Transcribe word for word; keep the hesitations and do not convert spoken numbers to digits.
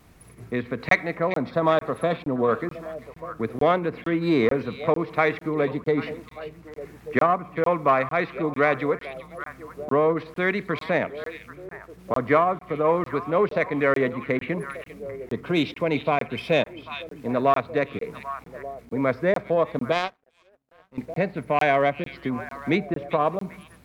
is for technical and semi-professional workers with one to three years of post-high school education. Jobs filled by high school graduates rose thirty percent, while jobs for those with no secondary education decreased twenty-five percent in the last decade. We must therefore combat and intensify our efforts to meet this problem